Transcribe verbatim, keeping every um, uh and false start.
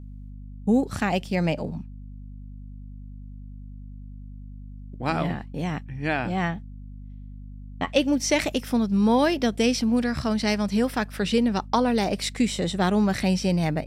Hoe ga ik hiermee om? Wauw. Ja, ja, ja. ja. Nou, ik moet zeggen, ik vond het mooi dat deze moeder gewoon zei... want heel vaak verzinnen we allerlei excuses waarom we geen zin hebben